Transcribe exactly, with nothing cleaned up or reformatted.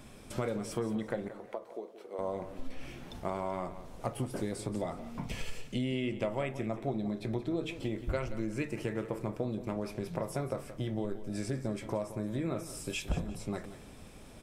несмотря на свой уникальный подход, отсутствие эс о два. И давайте наполним эти бутылочки. Каждый из этих я готов наполнить на восемьдесят процентов, ибо это действительно очень классные вина с сочетанием цены.